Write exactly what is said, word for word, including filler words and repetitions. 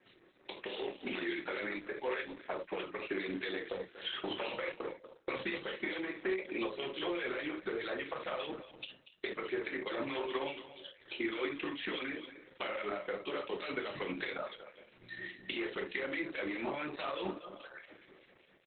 mayoritariamente por el, por el presidente electo Gustavo Petro. Pero sí, efectivamente, nosotros el año, desde el año pasado, el presidente Nicolás Maduro giró instrucciones para la apertura total de la frontera. Y efectivamente habíamos avanzado